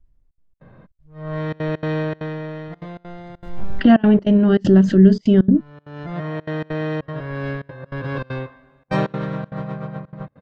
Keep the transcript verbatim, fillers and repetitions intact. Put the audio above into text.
Claramente no es la solución.